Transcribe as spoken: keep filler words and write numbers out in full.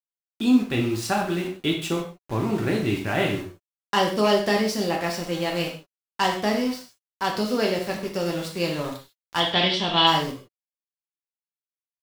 impensable hecho por un rey de Israel. Alzó altares en la casa de Yahvé, altares a todo el ejército de los cielos, altares a Baal.